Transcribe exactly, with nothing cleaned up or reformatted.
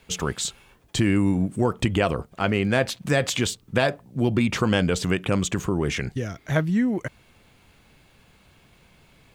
districts to work together. I mean, that's that's just that will be tremendous if it comes to fruition. Yeah. Have you